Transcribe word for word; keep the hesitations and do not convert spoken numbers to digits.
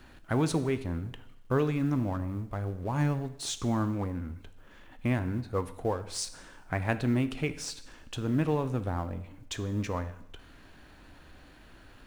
I was awakened early in the morning by a wild storm wind, and, of course, I had to make haste to the middle of the valley to enjoy it.